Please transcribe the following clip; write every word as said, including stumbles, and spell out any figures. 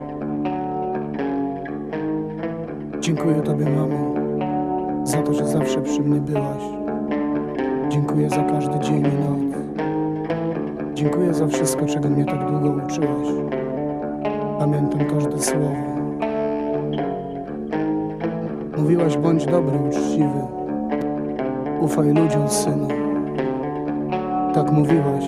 Dziękuję Tobie, mamo, za to, że zawsze przy mnie byłaś. Dziękuję za każdy dzień i noc. Dziękuję za wszystko, czego mnie tak długo uczyłaś. Pamiętam każde słowo. Mówiłaś, bądź dobry, uczciwy. Ufaj ludziom, synu. Tak mówiłaś,